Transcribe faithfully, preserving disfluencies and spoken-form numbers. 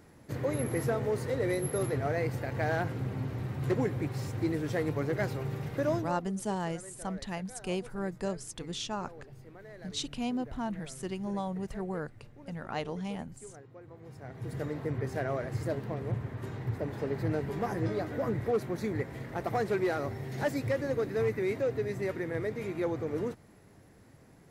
Hoy empezamos el evento de la hora destacada de Vulpix. Tiene su shiny por si acaso. Pero Robin's eyes sometimes gave her a ghost of a shock, and she came upon her sitting alone with her work in her idle hands. Vamos a justamente empezar ahora. ¿Sí sabes, Juan, no? Estamos coleccionando. Madre mía, Juan, ¿cómo es posible? Hasta Juan se ha olvidado. Así que antes de continuar este video, te voy a enseñar primeramente que quiero botar un me gusta.